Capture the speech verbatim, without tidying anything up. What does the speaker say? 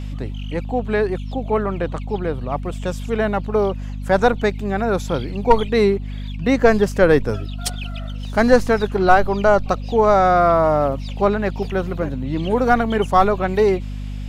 ఎక్కువ ప్లేస్ ఎక్కువ కోళ్ళు ఉంటాయి తక్కువ ప్లేస్లో, అప్పుడు స్ట్రెస్ ఫీల్ అయినప్పుడు ఫెదర్ పెక్కింగ్ అనేది వస్తుంది. ఇంకొకటి డీకంజెస్టెడ్ అవుతుంది. కంజెస్టెడ్ లేకుండా తక్కువ కోళ్ళని ఎక్కువ ప్లేస్లో పెంచండి. ఈ మూడు కనుక మీరు ఫాలో కండి,